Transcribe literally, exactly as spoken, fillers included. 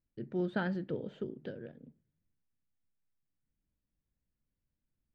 不算是多数的人。